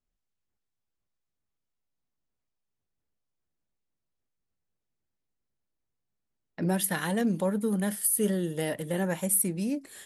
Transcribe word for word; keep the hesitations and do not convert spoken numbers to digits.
مرسى علم برضو نفس ال- اللي انا بحس بيه.